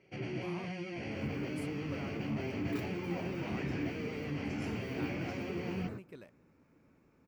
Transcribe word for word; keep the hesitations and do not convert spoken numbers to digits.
நினைக்கல.